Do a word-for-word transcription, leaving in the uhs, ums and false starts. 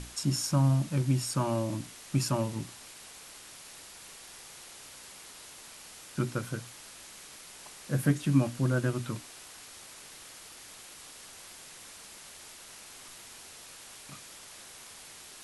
six cents, huit cents, huit cents euros. Tout à fait. Effectivement, pour l'aller-retour.